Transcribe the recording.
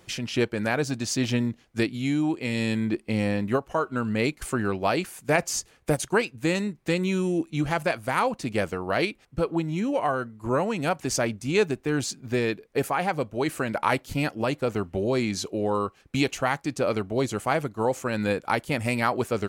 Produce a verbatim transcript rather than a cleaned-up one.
relationship, and that is a decision that you and and your partner make for your life, that's that's great. Then then you you have that vow together, right? But when you are growing up, this idea that there's that if I have a boyfriend, I can't like other boys or be attracted to other boys, or if I have a girlfriend that I can't hang out with other